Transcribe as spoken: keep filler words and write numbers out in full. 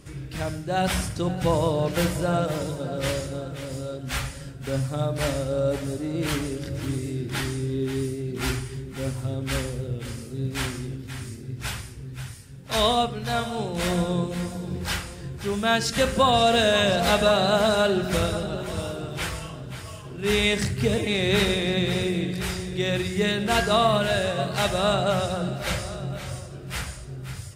کم دست و پا بزن به همه ریختی به همه ریختی آب نمون تو مشک پاره اول ریخ که ریخ گریه نداره اول